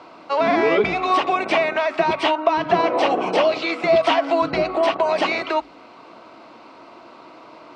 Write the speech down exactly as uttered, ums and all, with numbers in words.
Porque nós tá com batato. Hoje cê vai fuder com o bonde do